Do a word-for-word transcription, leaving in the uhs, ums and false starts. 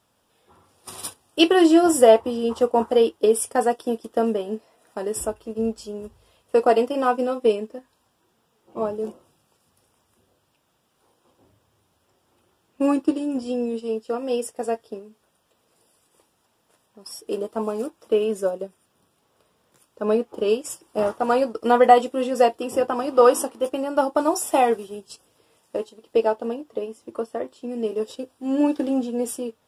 E pro Giuseppe, gente, eu comprei esse casaquinho aqui também. Olha só que lindinho. Foi quarenta e nove reais e noventa centavos. Olha. Muito lindinho, gente. Eu amei esse casaquinho. Nossa, ele é tamanho três, olha. Tamanho três. É, o tamanho... Na verdade, pro Giuseppe tem que ser o tamanho dois, só que dependendo da roupa não serve, gente. Eu tive que pegar o tamanho três. Ficou certinho nele. Eu achei muito lindinho esse